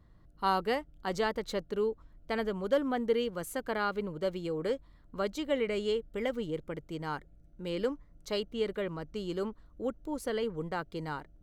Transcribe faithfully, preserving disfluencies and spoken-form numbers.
ஆக, அஜாதசத்ரு தனது முதல் மந்திரி வஸ்ஸகராவின் உதவியோடு வஜ்ஜிகளிடையே பிளவு ஏற்படுத்தினார், மேலும் சைத்தியர்கள் மத்தியிலும் உட்பூசலை உண்டாக்கினார்.